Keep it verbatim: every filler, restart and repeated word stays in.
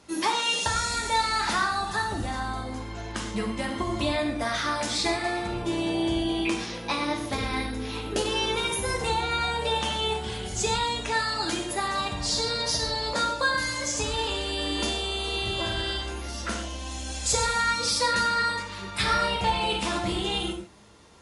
陪伴的好朋友，永远不变的好声音 F M 一零四点一，健康理财事事都关心，站上台北调频。